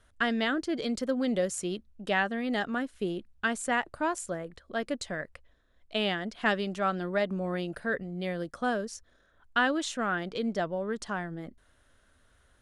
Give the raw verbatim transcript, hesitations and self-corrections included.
I mounted into the window seat, gathering up my feet. I sat cross-legged like a Turk, and, having drawn the red moreen curtain nearly close, I was shrined in double retirement.